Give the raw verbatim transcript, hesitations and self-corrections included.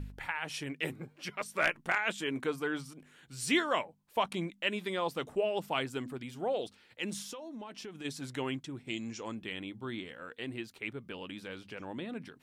passion and just that passion, because there's zero fucking anything else that qualifies them for these roles. And so much of this is going to hinge on Danny Briere and his capabilities as general manager.